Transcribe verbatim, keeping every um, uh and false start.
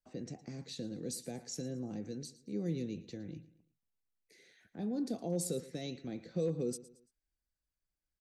into action that respects and enlivens your unique journey. I want to also thank my co-host